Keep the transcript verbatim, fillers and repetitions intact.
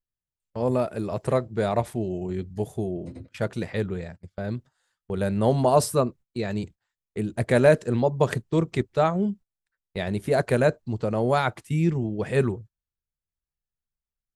اه لا، الاتراك بيعرفوا يطبخوا بشكل حلو يعني، فاهم؟ ولان هم اصلا يعني الاكلات المطبخ التركي بتاعهم يعني في اكلات متنوعة كتير وحلوة.